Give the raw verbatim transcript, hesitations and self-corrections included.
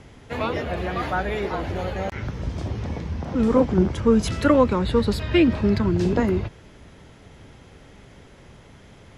여러분, 저희 집 들어가기 아쉬워서 스페인 광장 왔는데